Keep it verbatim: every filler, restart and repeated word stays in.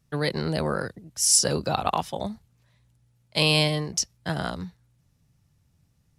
written that were so god awful. And um,